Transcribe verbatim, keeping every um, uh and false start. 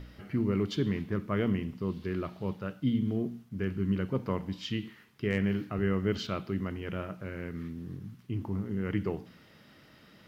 più velocemente al pagamento della quota I M U del duemilaquattordici che Enel aveva versato in maniera ehm, in, ridotta.